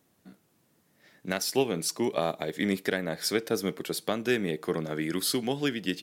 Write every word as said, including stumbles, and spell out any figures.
Na Slovensku a aj v iných krajinách sveta sme počas pandémie koronavírusu mohli vidieť